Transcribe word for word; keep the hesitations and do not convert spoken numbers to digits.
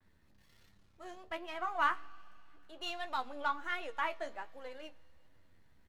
มึงเป็นไงบ้างวะอีบีมันบอกมึงร้องไห้อยู่ใต้ตึกอะกูเลยรีบ